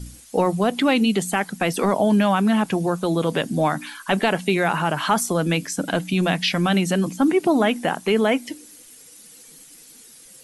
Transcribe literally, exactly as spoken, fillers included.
Or what do I need to sacrifice? Or, oh no, I'm going to have to work a little bit more. I've got to figure out how to hustle and make some, a few extra monies. And some people like that. They like to